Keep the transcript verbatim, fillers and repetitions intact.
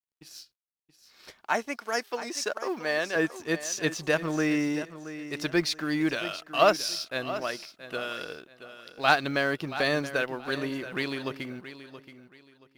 He's, he's, I think rightfully I think so, rightfully man. So, it's, man. It's, it's, it's definitely, it's definitely, it's a big screw to big screw us to and us like and the, like the Latin American Latin fans American that were really, really, really looking, really looking, really looking